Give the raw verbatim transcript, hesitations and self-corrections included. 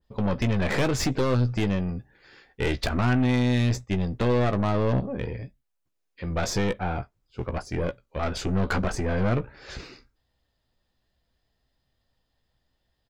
como tienen ejércitos, tienen eh, chamanes, tienen todo armado eh, en base a su capacidad o a su no capacidad de ver.